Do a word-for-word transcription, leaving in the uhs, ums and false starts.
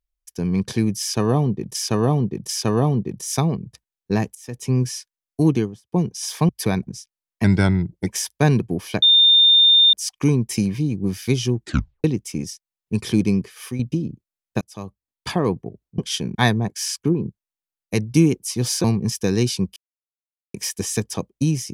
system includes surrounded, surrounded, surrounded sound, light settings, audio response functions, and then expandable flat screen T V with visual capabilities, including three D, that's our parable function IMAX screen. A do-it-yourself installation makes the setup easy.